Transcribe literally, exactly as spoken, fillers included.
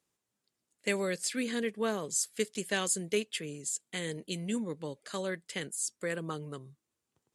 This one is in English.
There were three hundred wells, fifty thousand date trees, and innumerable coloured tents spread among them.